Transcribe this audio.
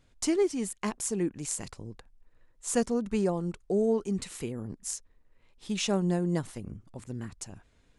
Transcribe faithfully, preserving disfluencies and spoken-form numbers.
till it is absolutely settled, settled beyond all interference, he shall know nothing of the matter.